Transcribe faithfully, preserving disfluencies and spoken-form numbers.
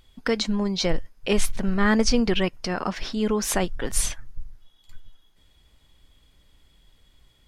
Pankaj Munjal is the Managing Director of Hero Cycles.